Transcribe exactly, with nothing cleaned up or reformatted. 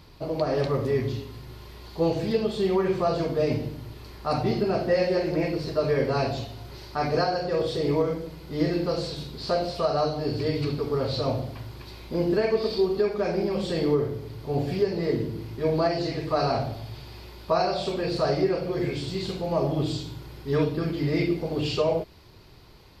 Como a erva verde. Confia no Senhor e faz o bem. Habita na terra e alimenta-se da verdade. Agrada-te ao Senhor e Ele te satisfará o desejo do teu coração. Entrega o teu caminho ao Senhor. Confia nele e o mais Ele fará. Para sobressair a tua justiça como a luz e o teu direito como o sol